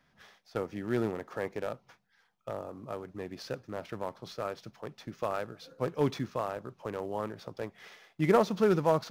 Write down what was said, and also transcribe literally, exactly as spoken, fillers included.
So if you really want to crank it up, um, I would maybe set the master voxel size to zero point two five or zero point zero two five or zero point zero one or something. You can also play with the voxel